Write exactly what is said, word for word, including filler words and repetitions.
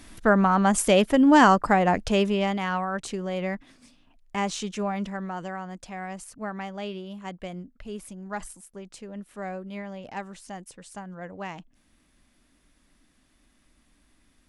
for Mama, safe and well, cried Octavia an hour or two later, as she joined her mother on the terrace, where my lady had been pacing restlessly to and fro nearly ever since her son rode away.